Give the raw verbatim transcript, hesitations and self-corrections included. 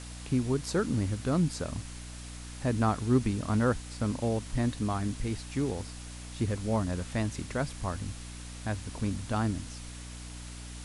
he would certainly have done so, had not Ruby unearthed some old pantomime paste jewels she had worn at a fancy dress party, as the Queen of Diamonds.